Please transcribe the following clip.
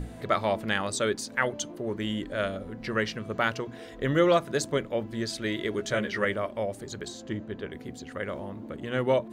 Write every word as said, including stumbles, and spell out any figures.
about half an hour, so it's out for the uh, duration of the battle. In real life, at this point, obviously, it would turn its radar off. It's a bit stupid that it keeps its radar on, but you know what?